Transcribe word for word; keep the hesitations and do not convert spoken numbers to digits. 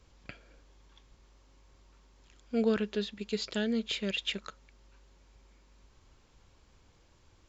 город узбекистана черчик